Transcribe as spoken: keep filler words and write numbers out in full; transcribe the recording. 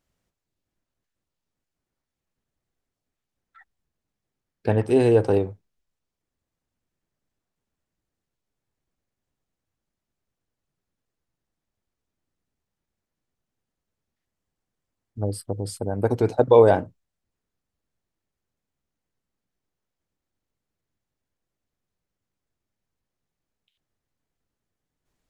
كانت ايه هي طيب؟ عليه الصلاة والسلام، ده كنت بتحبه قوي يعني.